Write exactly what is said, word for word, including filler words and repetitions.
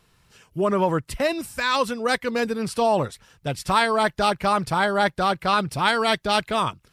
one of over ten thousand recommended installers. That's Tire Rack dot com, Tire Rack dot com, Tire Rack dot com.